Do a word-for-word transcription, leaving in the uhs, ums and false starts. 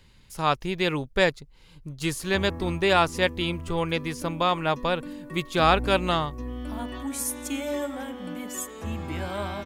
साथी दे रूपै च, जिसलै में तुं'दे आसेआ टीम छोड़ने दी संभावना पर बिचार करना आं।